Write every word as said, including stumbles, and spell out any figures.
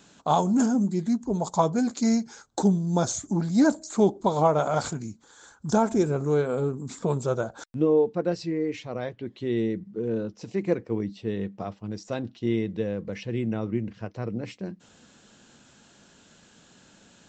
او نه هم د دوی په مقابل کې کوم مسؤلیت څوک په غاړه اخلي. دا ډېره لویه ستونزه ده. نو په داسې شرایطو کې څه فکر کوئ چې په افغانستان کې د بشري ناورین خطر نشته؟